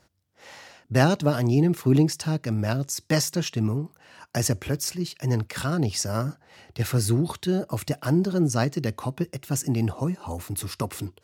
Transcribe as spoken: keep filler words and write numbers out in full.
Bert war an jenem Frühlingstag im März bester Stimmung, als er plötzlich einen Kranich sah, der versuchte, auf der anderen Seite der Koppel etwas in den Heuhaufen zu stopfen.